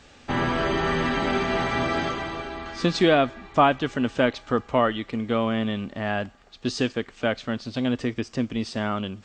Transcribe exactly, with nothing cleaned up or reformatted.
Since you have five different effects per part, you can go in and add specific effects. For instance, I'm going to take this timpani sound and